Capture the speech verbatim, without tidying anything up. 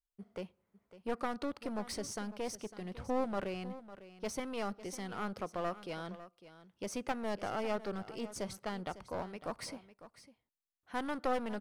joka on tutkimuksessaan keskittynyt huumoriin ja semioottiseen antropologiaan ja sitä myötä ajautunut itse stand-up-koomikoksi. Hän on toiminut